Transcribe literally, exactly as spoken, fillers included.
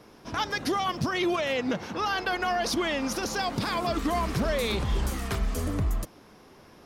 And the Grand Prix win! Lando Norris wins the Sao Paulo Grand Prix!